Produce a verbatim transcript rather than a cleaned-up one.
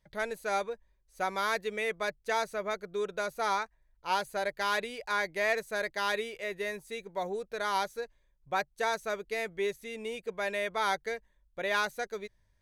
संगठन सब समाज मे बच्चा सभक दुर्दशा आ सरकारी आ गैर सरकारी एजेंसीक बहुत रास बच्चा सभ केँ बेसी नीक बनयबाक प्रयासक